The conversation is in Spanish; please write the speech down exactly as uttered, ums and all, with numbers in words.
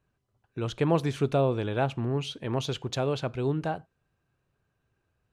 Los que hemos disfrutado del Erasmus hemos escuchado esa pregunta